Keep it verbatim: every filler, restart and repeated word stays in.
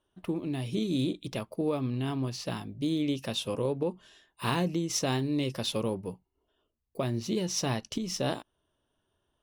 na hii itakuwa mnamo saa mbili kasorobo hadi saa nne kasorobo. Kuanzia saa tisa